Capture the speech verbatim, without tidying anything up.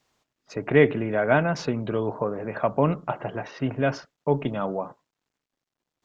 Se cree que el hiragana se introdujo desde Japón hasta las islas Okinawa.